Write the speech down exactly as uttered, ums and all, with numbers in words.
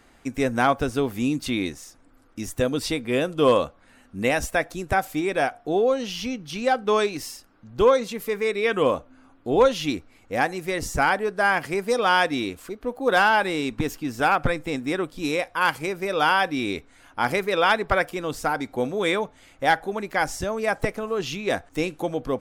Internautas ouvintes, estamos chegando nesta quinta-feira, hoje dia dois, dois de fevereiro. Hoje é aniversário da Revelare. Fui procurar e pesquisar para entender o que é a Revelare. A Revelare, para quem não sabe como eu, é a comunicação e a tecnologia. Tem como propósito